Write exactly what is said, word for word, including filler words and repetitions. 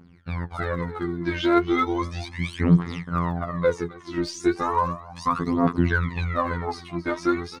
Voilà, donc euh, déjà deux grosses discussions. Euh, bah, c'est, je, c'est un, c'est un photographe que j'aime énormément, c'est une personne aussi